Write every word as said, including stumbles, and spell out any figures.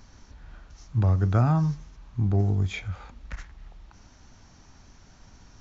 богдан булычев